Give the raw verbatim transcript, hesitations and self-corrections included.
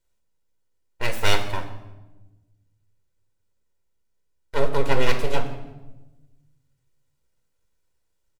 Perfecto. Aunque mira que yo...